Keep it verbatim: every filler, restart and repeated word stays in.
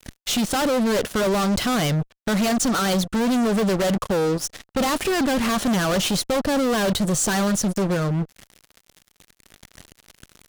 She thought over it for a long time, her handsome eyes brooding over the red coals, but after about half an hour she spoke out aloud to the silence of the room.